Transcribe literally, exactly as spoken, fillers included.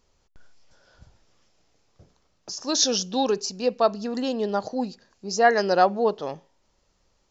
слышишь дура тебе по объявлению нахуй взяли на работу